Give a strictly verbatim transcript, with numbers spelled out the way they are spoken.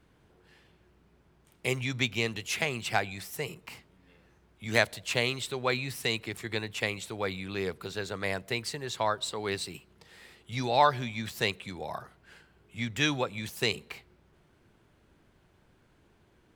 And you begin to change how you think. You have to change the way you think if you're going to change the way you live. Because as a man thinks in his heart, so is he. You are who you think you are. You do what you think.